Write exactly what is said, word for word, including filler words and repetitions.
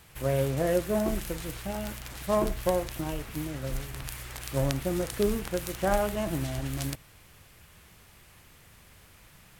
Way her going to the shop for fourth night in a row. Going to my school for the child and a man.